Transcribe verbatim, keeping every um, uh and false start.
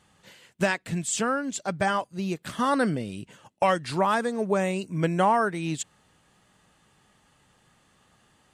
that concerns about the economy are driving away minorities